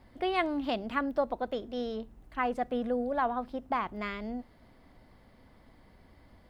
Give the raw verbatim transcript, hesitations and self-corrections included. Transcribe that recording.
ก็ยังเห็นทำตัวปกติดีใครจะไปรู้เราว่าเขาคิดแบบนั้น